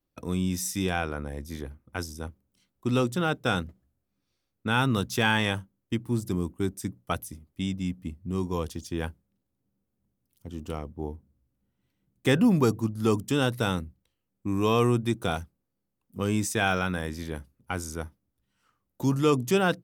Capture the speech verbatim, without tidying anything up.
onye isi ala Nigeria. Azịza: Goodluck Jonathan na-anọchi anya People's Democratic Party P D P n'oge ọchịchị ya. Ajụjụ abụọ: Kedu mgbe Goodluck Jonathan rụrụ ọrụ dịka onye isi ala Nigeria? Azịza: Goodluck Jonathan